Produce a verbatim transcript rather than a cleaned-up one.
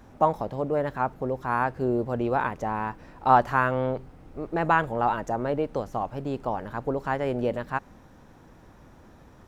ต้องขอโทษด้วยนะครับคุณลูกค้าคือพอดีว่าอาจจะทางแม่บ้านของเราอาจจะไม่ได้ตรวจสอบให้ดีก่อนนะครับคุณลูกค้าใจเย็นๆนะครับ